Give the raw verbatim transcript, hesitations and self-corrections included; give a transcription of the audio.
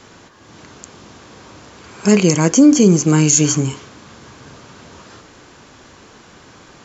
валера один день из моей жизни